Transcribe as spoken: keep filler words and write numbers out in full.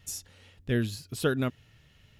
There's a certain number